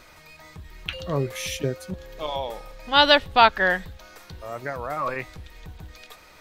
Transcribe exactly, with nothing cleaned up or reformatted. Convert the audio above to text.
Oh shit. Oh. Motherfucker. Uh, I've got rally.